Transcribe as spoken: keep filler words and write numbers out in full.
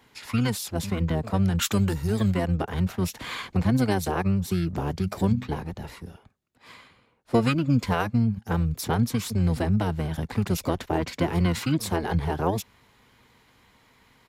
Vieles, was wir in der kommenden Stunde hören werden, beeinflusst. Man kann sogar sagen, sie war die Grundlage dafür. Vor wenigen Tagen, am zwanzigsten November, wäre Clytus Gottwald, der eine Vielzahl an heraus